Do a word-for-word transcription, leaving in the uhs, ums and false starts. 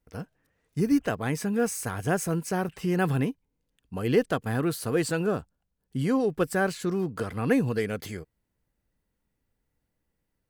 त यदि तपाईँसँग साझा सञ्चार थिएन भने मैले तपाईँहरू सबैसँग यो उपचार सुरु गर्न नै हुँदैन थियो।